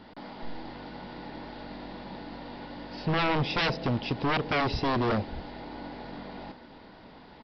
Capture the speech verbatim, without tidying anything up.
С новым счастьем, четвертая серия.